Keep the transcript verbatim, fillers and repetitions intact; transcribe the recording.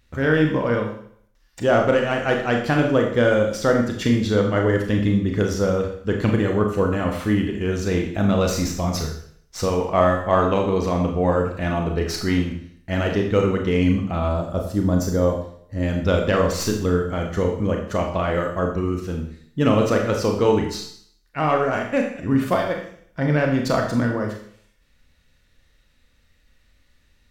Very loyal. Yeah, but I, I, I kind of like uh, starting to change uh, my way of thinking because uh, the company I work for now, Freed, is a M L S E sponsor. So our, our logo is on the board and on the big screen. And I did go to a game uh, a few months ago, and uh, Daryl Sittler uh, drove like dropped by our, our booth, and you know it's like uh, so goalies. All right, we finally. I'm gonna have you talk to my wife.